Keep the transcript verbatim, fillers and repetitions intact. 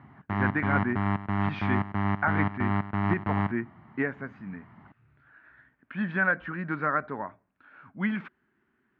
Il a dégradé, fiché, arrêté, déporté et assassiné. Puis vient la tuerie de Zaratora, où il